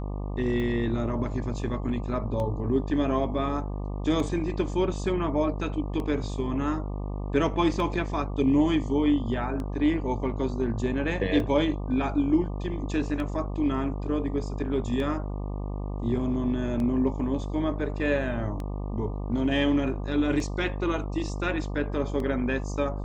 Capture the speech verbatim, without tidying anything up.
e la roba che faceva con i Club Dogo. L'ultima roba, cioè, ho sentito forse una volta Tutto Persona, però poi so che ha fatto Noi, Voi, Gli Altri o qualcosa del genere, sì. E poi la, l'ultimo, cioè se ne ha fatto un altro di questa trilogia, io non, non lo conosco, ma perché boh, non è una, rispetto all'artista, rispetto alla sua grandezza,